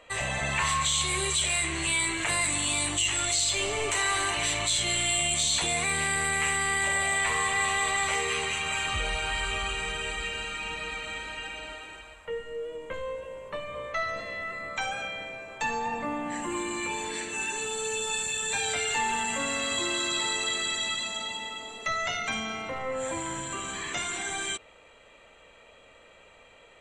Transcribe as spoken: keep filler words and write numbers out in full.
时间也蔓延出新的曲线。